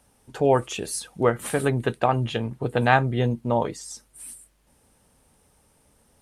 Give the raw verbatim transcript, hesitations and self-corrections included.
Torches were filling the dungeon with an ambient noise.